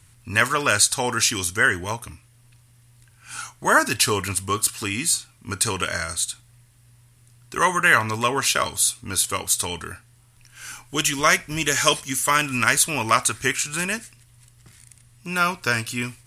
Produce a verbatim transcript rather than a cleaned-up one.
nevertheless told her she was very welcome. "Where are the children's books, please?" Matilda asked. "They're over there on the lower shelves," Miss Phelps told her. "Would you like me to help you find a nice one with lots of pictures in it?" "No, thank you,"